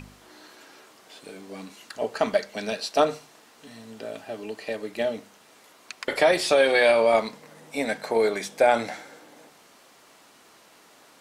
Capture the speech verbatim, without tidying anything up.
So um, I'll come back when that's done and uh, have a look how we're going. Okay, so our um, inner coil is done.